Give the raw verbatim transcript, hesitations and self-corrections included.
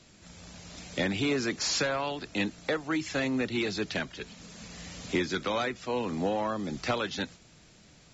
And he has excelled in everything that he has attempted. He is a delightful and warm, intelligent